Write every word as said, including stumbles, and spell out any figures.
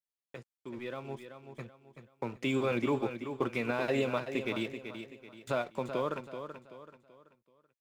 estuviéramos en, en, contigo en el grupo, porque nadie más te quería. O sea, con todo respeto,